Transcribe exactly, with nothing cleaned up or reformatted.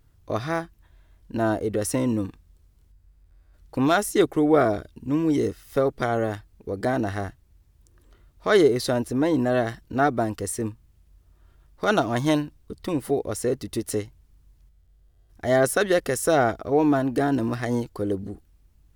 ɔha na aduasa enum. Kumasi yɛ kurow a no mu yɛ fɛw paara wɔ Ghana ha. Hɔ yɛ Esuantema nyinara n'aban kɛse mu. Hɔ na ɔhen Otumfo Osei Tutu te. Ayaresabea kɛse a ɔwɔ man Ghana mu ha nye Korle Bu.